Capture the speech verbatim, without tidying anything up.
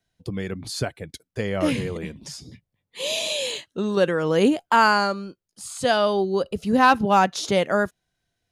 ultimatum second. They are aliens. Literally. Um, so if you have watched it, or if